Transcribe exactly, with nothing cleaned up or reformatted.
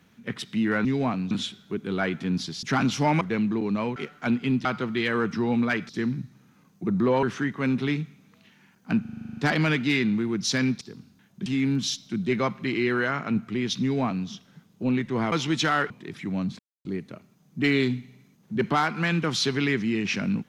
experience new ones with the lighting system. Transformer them blown out, and in part of the aerodrome light system would blow out frequently, and time and again we would send them, the teams to dig up the area and place new ones, only to have those which are a few months later. The Department of Civil Aviation